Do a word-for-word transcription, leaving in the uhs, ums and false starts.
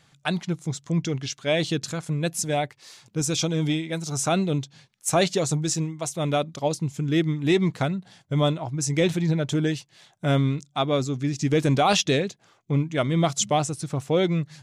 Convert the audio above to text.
Anknüpfungspunkte und Gespräche, Treffen, Netzwerk. Das ist ja schon irgendwie ganz interessant und zeigt ja auch so ein bisschen, was man da draußen für ein Leben leben kann, wenn man auch ein bisschen Geld verdient hat natürlich, ähm, aber so wie sich die Welt dann darstellt. Und ja, mir macht es Spaß, das zu verfolgen,